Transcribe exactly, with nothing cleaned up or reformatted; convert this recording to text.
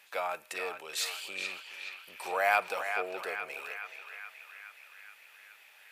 God did was he grabbed a hold of me